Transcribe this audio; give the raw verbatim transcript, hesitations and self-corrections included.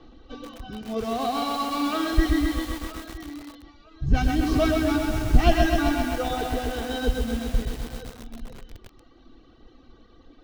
مرادی زمین خواهد سر من را گرفت